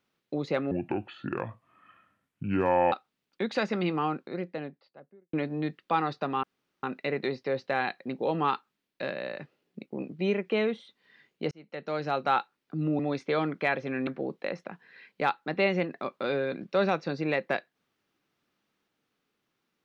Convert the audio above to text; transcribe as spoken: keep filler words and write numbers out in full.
uusia muutoksia. Ja yksi asia, mihin mä oon yrittänyt tai pyrkinyt nyt panostamaan, erityisesti olisi tämä niin kuin oma äh, niin kuin virkeys ja sitten toisaalta muu muisti on kärsinyt puutteesta. Ja mä teen sen, äh, toisaalta se on silleen, että